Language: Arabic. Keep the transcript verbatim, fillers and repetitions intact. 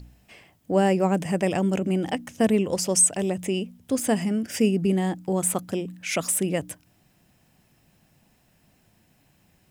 ويعد هذا الأمر من أكثر الأسس التي تساهم في بناء وصقل شخصية